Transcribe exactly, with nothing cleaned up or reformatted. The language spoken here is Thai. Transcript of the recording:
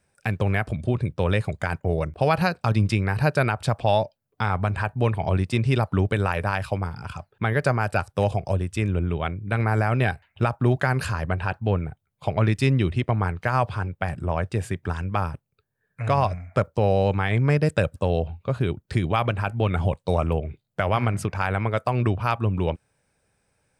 อันตรงนี้ผมพูดถึงตัวเลขของการโอนเพราะว่าถ้าเอาจริงๆนะถ้าจะนับเฉพาะอ่าบรรทัดบนของ Origin ที่รับรู้เป็นรายได้เข้ามาครับมันก็จะมาจากตัวของ Origin ล้วนๆดังนั้นแล้วเนี่ยรับรู้การขายบรรทัดบนของ Origin อยู่ที่ประมาณ เก้าพันแปดร้อยเจ็ดสิบ ล้านบาทก็เติบโตไหมไม่ได้เติบโตก็คือถือว่าบรรทัดบนหดตัวลงแต่ว่ามันสุดท้ายแล้วมันก็ต้องดูภาพรวม